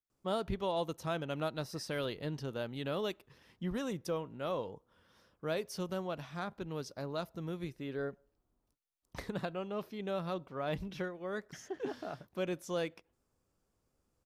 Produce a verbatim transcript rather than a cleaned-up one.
I like people all the time and I'm not necessarily into them, you know, like you really don't know. Right. So then what happened was I left the movie theater and I don't know if you know how Grindr works, but it's like